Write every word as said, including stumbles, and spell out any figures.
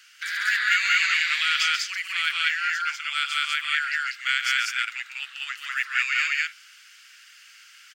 Three billion over the last twenty-five years, and over the last five years, we've matched that at one point three billion.